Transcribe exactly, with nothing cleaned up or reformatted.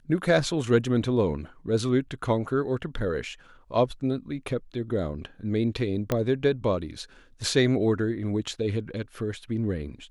Newcastle's regiment alone, resolute to conquer or to perish, obstinately kept their ground, and maintained, by their dead bodies, the same order in which they had at first been ranged.